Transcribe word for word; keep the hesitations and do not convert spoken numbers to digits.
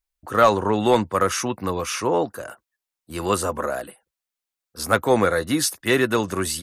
украл рулон парашютного шелка, его забрали. Знакомый радист передал друзьям